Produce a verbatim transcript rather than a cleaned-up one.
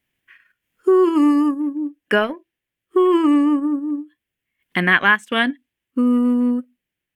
Ooh, go, ooh. And that last one, ooh.